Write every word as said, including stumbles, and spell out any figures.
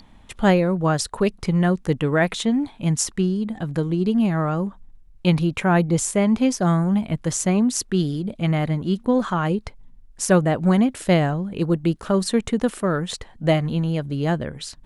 Each player was quick to note the direction and speed of the leading arrow, and he tried to send his own at the same speed and at an equal height, so that when it fell, it would be closer to the first than any of the others.